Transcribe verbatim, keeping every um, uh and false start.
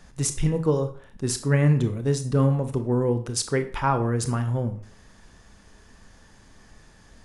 This pinnacle, this grandeur, this dome of the world, this great power is my home.